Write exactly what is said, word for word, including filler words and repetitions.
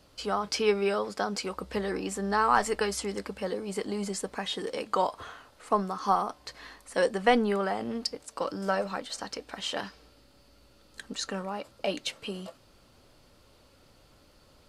your arterioles down to your capillaries, and now as it goes through the capillaries it loses the pressure that it got from the heart. So at the venule end it's got low hydrostatic pressure. I'm just going to write H P.